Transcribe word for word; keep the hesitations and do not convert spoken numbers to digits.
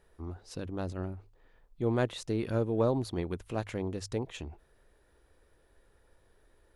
said Mazarin. Your Majesty overwhelms me with flattering distinction.